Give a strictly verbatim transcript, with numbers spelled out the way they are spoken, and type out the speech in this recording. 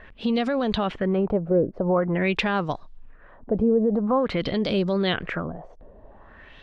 He never went off the native routes of ordinary travel, but he was a devoted and able naturalist.